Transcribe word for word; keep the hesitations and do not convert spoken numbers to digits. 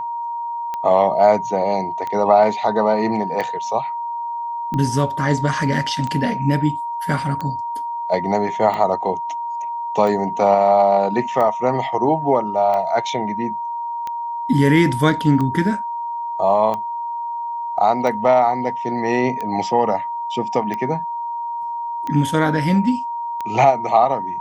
اه قاعد زهقان، انت كده بقى عايز حاجة بقى ايه من الآخر صح؟ بالظبط، عايز بقى حاجة أكشن كده أجنبي فيها حركات. أجنبي فيها حركات. طيب انت ليك في أفلام الحروب ولا أكشن جديد؟ يا ريت فايكنج وكده. اه. عندك بقى عندك فيلم ايه المصارع، شفته قبل كده؟ المصارع ده هندي؟ لا ده عربي.